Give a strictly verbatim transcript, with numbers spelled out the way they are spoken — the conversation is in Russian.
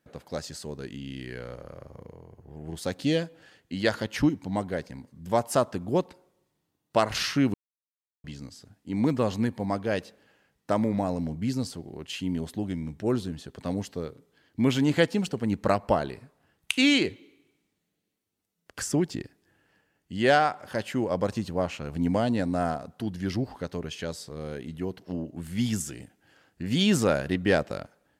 в классе сода и в Русаке, и я хочу помогать им. двадцатый год паршивый бизнеса, и мы должны помогать тому малому бизнесу, чьими услугами мы пользуемся, потому что мы же не хотим, чтобы они пропали. И к сути, я хочу обратить ваше внимание на ту движуху, которая сейчас идет у Визы. Виза, ребята,